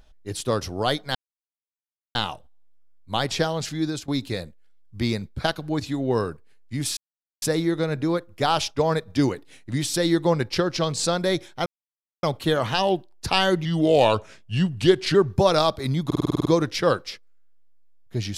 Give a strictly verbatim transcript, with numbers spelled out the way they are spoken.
It starts right now. Now, my challenge for you this weekend, be impeccable with your word. If you say you're going to do it, gosh darn it, do it. If you say you're going to church on Sunday, I don't care how tired you are, you get your butt up and you go to church because you